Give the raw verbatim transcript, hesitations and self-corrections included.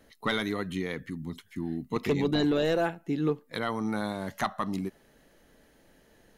Quella di oggi è più, molto più potente. Che modello era? Dillo. Era un uh, K mille.